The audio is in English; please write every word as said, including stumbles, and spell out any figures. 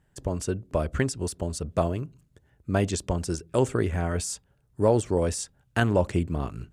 Sponsored by principal sponsor Boeing, major sponsors L three Harris, Rolls-Royce and Lockheed Martin.